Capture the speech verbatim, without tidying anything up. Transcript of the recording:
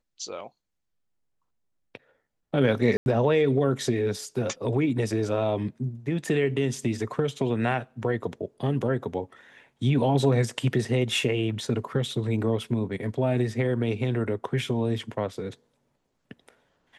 So, I mean, okay, the way it works is the a weakness is um due to their densities, the crystals are not breakable, unbreakable. You also has to keep his head shaved so the crystals can grow smoothly. Implied his hair may hinder the crystallization process.